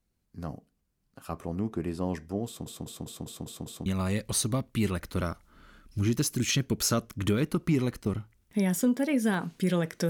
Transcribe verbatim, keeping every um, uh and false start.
Non, rappelons-nous que les anges bons sont, sont, sont, sont, sont, sont, sont... Měla je osoba peer lektora. Můžete stručně popsat, kdo je to peer lektor? Já jsem tady za peer lektora.